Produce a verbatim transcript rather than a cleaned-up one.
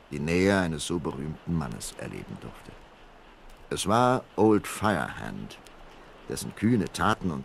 die Nähe eines so berühmten Mannes erleben durfte. Es war Old Firehand, dessen kühne Taten und